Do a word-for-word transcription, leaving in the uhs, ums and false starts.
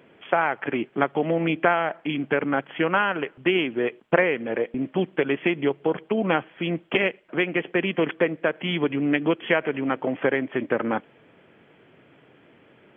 sacri, la comunità internazionale deve premere in tutte le sedi opportune affinché venga esperito il tentativo di un negoziato, di una conferenza internazionale.